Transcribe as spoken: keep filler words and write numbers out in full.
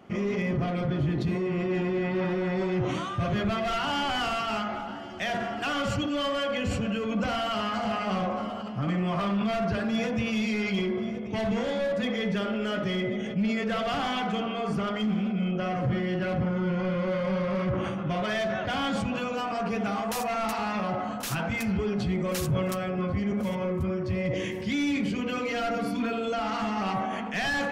ভালোবেসেছে। তবে বাবা একটা শুধু আমাকে সুযোগ দাও, আমি মুহাম্মদ জানিয়ে দিই কবর থেকে জান্নাতে নিয়ে যাওয়ার জন্য জামিনদার হয়ে যাব। বাবা একটা সুযোগ আমাকে দাও বাবা। হাদিস বলছি, গল্প নয়, নবীর কল বলছে। কি সুযোগ ইয়া রাসূলুল্লাহ? এক